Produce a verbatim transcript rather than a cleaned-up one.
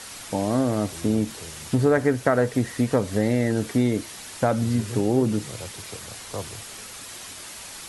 fã, assim. Não sou daquele cara que fica vendo, que sabe de tudo. Tá bom.